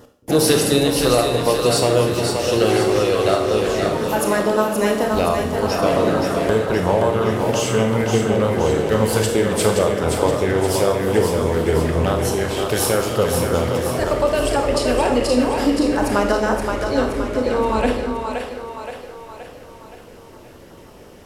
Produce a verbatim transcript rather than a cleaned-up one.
Nu se știe niciodată, poate să avem și noi nevoie odată. Ați mai donat înainte, n-ați înainte? Da, e prima oară și am de nevoie. Că nu se știe niciodată, poate eu să am eu nevoie de o donație și trebuie să ajutăm odată. Dacă pot ajuta pe cineva, de ce nu? Ați mai donat, mai donat, mai donat.